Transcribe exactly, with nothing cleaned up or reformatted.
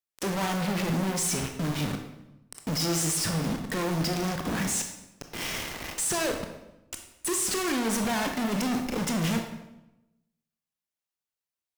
the one who had mercy on him. And Jesus told him, go and do likewise. So, this story was about, and it didn't, it didn't happen